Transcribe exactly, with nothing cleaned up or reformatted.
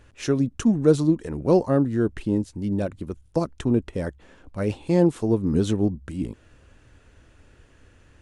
Surely two resolute and well-armed Europeans need not give a thought to an attack by a handful of miserable beings.